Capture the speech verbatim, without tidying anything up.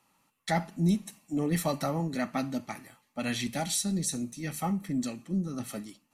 Cap nit no li faltava un grapat de palla per a gitar-se ni sentia fam fins al punt de defallir.